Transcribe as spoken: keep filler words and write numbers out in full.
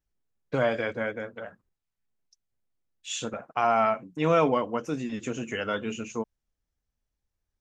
对对对对对，是的啊、因为我我自己就是觉得，就是说。